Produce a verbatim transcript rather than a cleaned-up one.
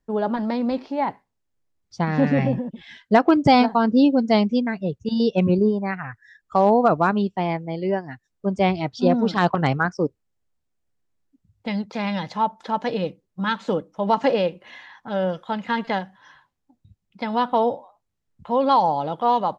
ดูแล้วมันไม่ไม่เครียด ใช่แล้วคุณแจ งแล้วตอนที่คุณแจงที่นางเอกที่เอมิลี่เนี่ยค่ะเขาแบบว่ามีแฟนในเรื่องอ่ะคุณแจงแอบอืเชียร์ม ผู้ชายคนไหนมากสุดแจงแจงอ่ะชอบชอบพระเอกมากสุดเพราะว่าพระเอกเออค่อนข้างจะแจงว่าเขาเขาหล่อแล้วก็แบบ